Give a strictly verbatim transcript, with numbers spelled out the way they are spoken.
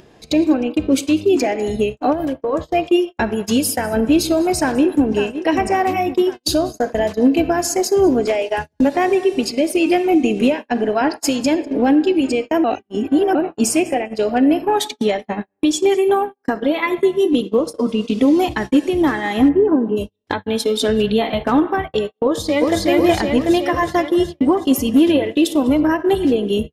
होने की पुष्टि की जा रही है और रिपोर्ट्स है कि अभिजीत सावंत भी शो में शामिल होंगे। कहा जा रहा है कि शो सत्रह जून के बाद से शुरू हो जाएगा। बता दें कि पिछले सीजन में दिव्या अग्रवाल सीजन वन की विजेता बनी थी और इसे करण जौहर ने होस्ट किया था। पिछले दिनों खबरें आई थी कि big boss O T T to में अदिति नारायण भी होंगे। अपने सोशल मीडिया अकाउंट पर एक पोस्ट शेयर करते हुए अदिति ने कहा था कि वो किसी भी रियलिटी शो में भाग नहीं लेंगे।